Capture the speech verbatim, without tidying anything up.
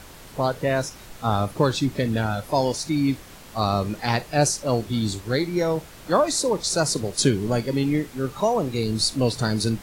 podcast. Uh, of course, you can uh, follow Steve um, at S L B's Radio. You're always so accessible, too. Like, I mean, you're, you're calling games most times, and